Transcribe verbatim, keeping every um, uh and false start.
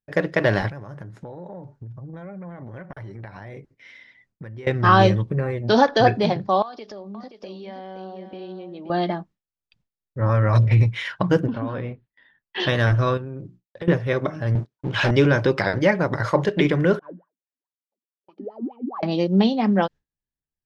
cái cái Đà Lạt nó ở thành phố, nó rất nó rất là hiện đại. Mình về mình về Thôi, một cái nơi tôi thích tôi thích đi thành phố chứ tôi không thích đi ờ, đi về quê đâu. rồi rồi không thích thì thôi, hay là thôi. Ấy là theo bạn, hình như là tôi cảm giác là bạn không thích đi trong nước. Này mấy năm rồi.